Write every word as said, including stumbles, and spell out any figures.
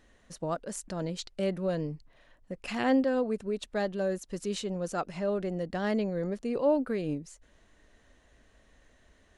What astonished Edwin. The candour with which Bradlaugh's position was upheld in the dining-room of the Orgreaves.